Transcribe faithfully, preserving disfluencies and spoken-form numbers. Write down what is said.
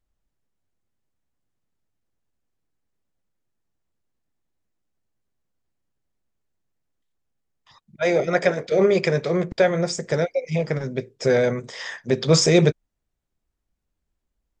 ايوه، انا كانت امي كانت امي بتعمل نفس الكلام ده، ان هي كانت بت بتبص ايه